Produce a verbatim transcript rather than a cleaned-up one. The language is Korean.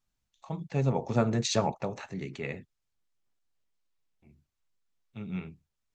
컴퓨터에서 먹고 사는 데는 지장 없다고 다들 얘기해. 음, 음. 음.